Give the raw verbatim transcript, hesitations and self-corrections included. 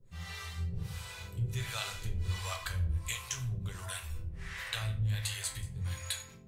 எதிர்காலத்தை உருவாக்க என்றும் உங்களுடன் டால்மியா ஜிஎஸ்பி சிமெண்ட்.